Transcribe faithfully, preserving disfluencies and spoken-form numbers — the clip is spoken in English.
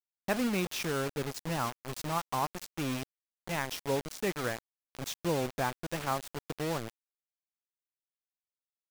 Having made sure that his mouth was not off his feed, Nash rolled a cigarette and strolled back to the house with the boy.